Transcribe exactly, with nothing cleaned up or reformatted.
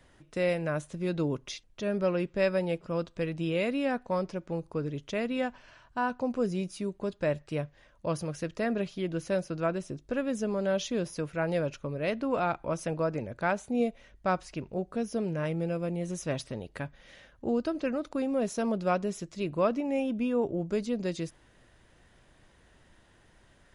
te nastavio da uči. Čembalo i pevanje kod Perdierija, kontrapunkt kod Ričerija, a kompoziciju kod Pertija. osmog septembra hiljadu sedamsto dvadeset prve. zamonašio se u Franjevačkom redu, a osam godina kasnije papskim ukazom naimenovan je za sveštenika. U tom trenutku imao je samo dvadeset tri godine i bio ubeđen da će